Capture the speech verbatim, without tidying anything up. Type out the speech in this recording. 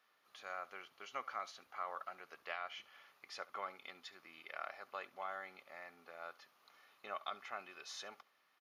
uh, there's there's no constant power under the dash except going into the uh, headlight wiring, and uh, to, you know, I'm trying to do this simple.